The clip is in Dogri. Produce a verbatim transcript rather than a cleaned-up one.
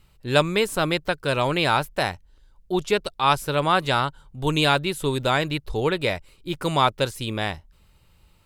लम्मे समें तक्कर रौह्‌ने आस्तै उचत आसरमा जां बुनियादी सुविधाएं दी थोड़ गै इकमात्तर सीमा ऐ।